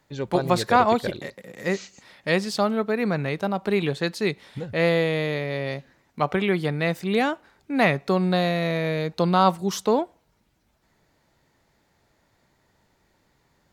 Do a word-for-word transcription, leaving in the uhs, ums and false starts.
Βασικά, όχι. Ε, ε, έζησα όνειρο, περίμενε. Ήταν Απρίλιος, έτσι. Ναι. Ε, Απρίλιο γενέθλια. Ναι, τον, ε, τον Αύγουστο.